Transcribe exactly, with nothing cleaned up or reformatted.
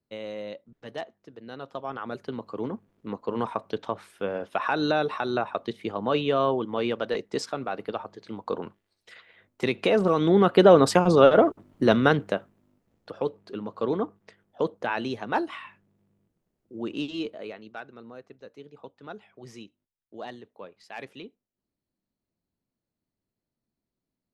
آه، بدأت بإن أنا طبعا عملت المكرونة المكرونة حطيتها في في حلة الحلة حطيت فيها مية والمية بدأت تسخن بعد كده حطيت المكرونة. تركاية صغنونة كده ونصيحة صغيرة: لما أنت تحط المكرونة حط عليها ملح، وإيه يعني بعد ما المية تبدأ تغلي حط ملح وزيت وقلب كويس. عارف ليه؟